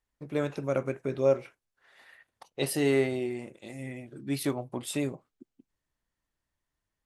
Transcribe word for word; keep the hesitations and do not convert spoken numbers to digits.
simplemente para perpetuar ese eh, vicio compulsivo.